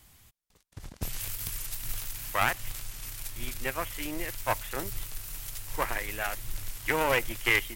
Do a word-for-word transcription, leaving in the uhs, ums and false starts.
What? You've never seen a fox hunt? Why, lad, your education